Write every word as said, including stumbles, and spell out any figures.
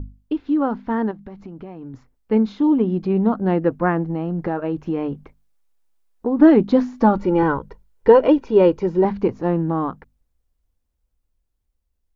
If you are a fan of betting games, then surely you do not know the brand name Go eighty-eight. Although just starting out, Go eighty-eight has left its own mark.